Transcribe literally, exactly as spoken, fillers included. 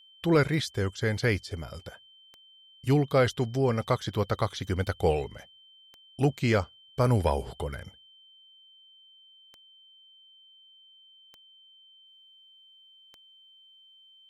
Tule risteykseen seitsemältä. Julkaistu vuonna kaksituhattakaksikymmentäkolme. Lukija Panu Vauhkonen.